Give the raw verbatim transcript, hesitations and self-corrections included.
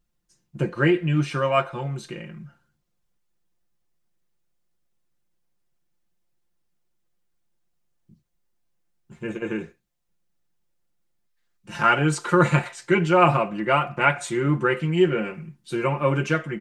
The Great New Sherlock Holmes Game. That is correct. Good job. You got back to breaking even. So you don't owe to Jeopardy